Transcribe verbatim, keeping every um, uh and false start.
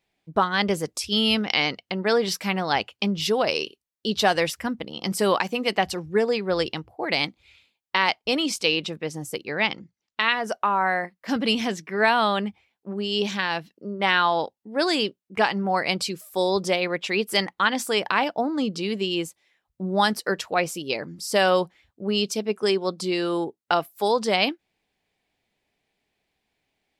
bond as a team and, and really just kind of like enjoy each other's company. And so I think that that's really, really important at any stage of business that you're in. As our company has grown, we have now really gotten more into full day retreats. And honestly, I only do these once or twice a year. So we typically will do a full day